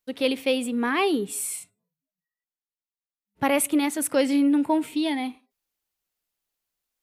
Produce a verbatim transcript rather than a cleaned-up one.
do que ele fez e mais, parece que nessas coisas a gente não confia, né?